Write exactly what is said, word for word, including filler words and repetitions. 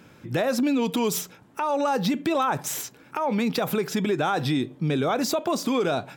dez minutos, aula de Pilates. Aumente a flexibilidade, melhore sua postura